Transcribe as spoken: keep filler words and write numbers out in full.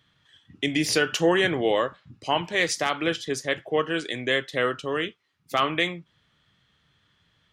In the Sertorian War, Pompey established his headquarters in their territory, founding